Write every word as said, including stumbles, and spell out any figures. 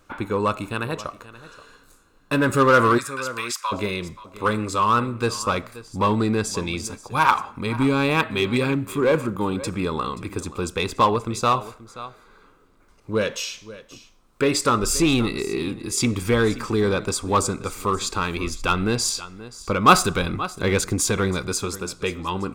happy-go-lucky kind of hedgehog. And then for whatever reason, this baseball game brings on this like loneliness, and he's like, "Wow, maybe I am. Maybe I'm forever going to be alone," because he plays baseball with himself. Which, based on the scene, it seemed very clear that this wasn't the first time he's done this, but it must have been, I guess, considering that this was this big moment